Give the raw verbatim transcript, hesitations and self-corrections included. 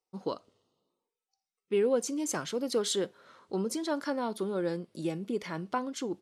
活。比如我今天想说的就是，我们经常看到总有人言必谈帮助